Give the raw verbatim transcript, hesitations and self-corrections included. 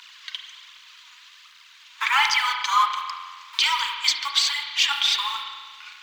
Радио Топот. Делай из попсы шансон.